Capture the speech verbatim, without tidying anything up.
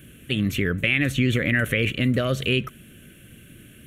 Here, Banis user interface Indel's A